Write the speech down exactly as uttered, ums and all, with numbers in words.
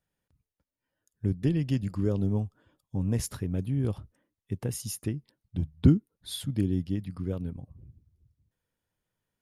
Le délégué du gouvernement en Estrémadure est assisté de deux sous-délégués du gouvernement.